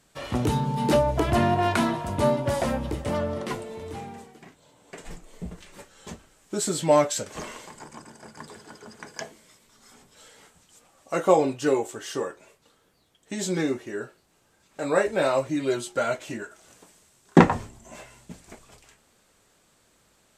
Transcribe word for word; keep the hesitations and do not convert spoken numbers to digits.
This is Moxon. I call him Joe for short. He's new here, and right now he lives back here.